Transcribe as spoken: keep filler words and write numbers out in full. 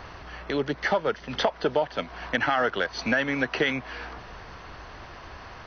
it would be covered from top to bottom in hieroglyphs, naming the king